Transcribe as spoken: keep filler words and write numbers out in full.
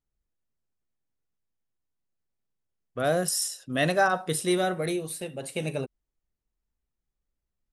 बस मैंने कहा आप पिछली बार बड़ी उससे बच के निकल